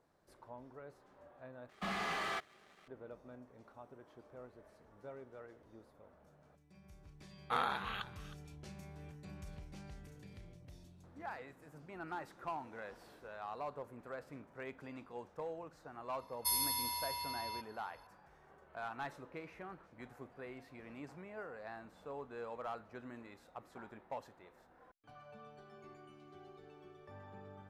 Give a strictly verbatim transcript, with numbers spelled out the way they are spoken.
Congress, and I think development in cartilage repairs, it's very, very useful. Ah. Yeah, it, it has been a nice Congress, uh, a lot of interesting preclinical talks and a lot of imaging sessions I really liked. Uh, nice location, beautiful place here in Izmir, and so the overall judgment is absolutely positive.